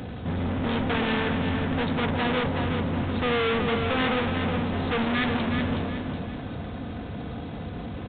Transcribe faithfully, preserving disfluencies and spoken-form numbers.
y para transportarles su vestuario, su imagen.